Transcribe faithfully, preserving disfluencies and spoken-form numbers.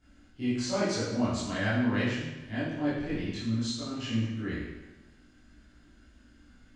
He excites at once my admiration and my pity to an astonishing degree.